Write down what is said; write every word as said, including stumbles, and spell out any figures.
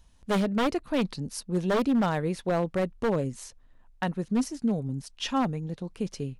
They had made acquaintance with Lady Myrie's well-bred boys, and with Missus Norman's charming little Kitty.